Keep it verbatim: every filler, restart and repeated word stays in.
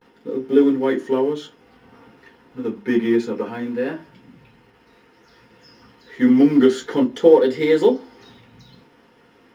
Little blue and white flowers. Another big acer behind there. Humongous contorted hazel.